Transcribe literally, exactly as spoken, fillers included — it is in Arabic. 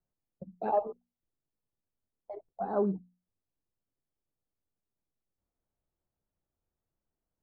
قوي قوي.